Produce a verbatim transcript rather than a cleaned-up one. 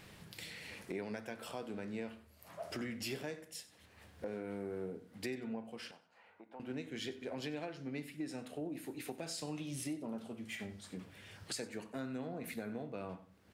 Et on attaquera de manière plus directe euh, dès le mois prochain. Étant donné que, j'ai, en général, je me méfie des intros, il faut, il faut pas s'enliser dans l'introduction, parce que ça dure un an et finalement, bah,